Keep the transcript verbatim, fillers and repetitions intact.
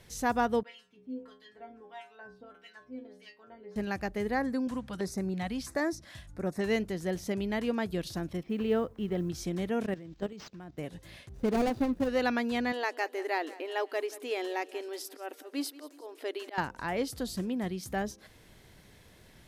Sábado veinticinco tendrán lugar las ordenaciones diaconales en la catedral de un grupo de seminaristas procedentes del Seminario Mayor San Cecilio y del Misionero Redentoris Mater. Será a las once de la mañana en la catedral, en la Eucaristía, en la que nuestro arzobispo conferirá a estos seminaristas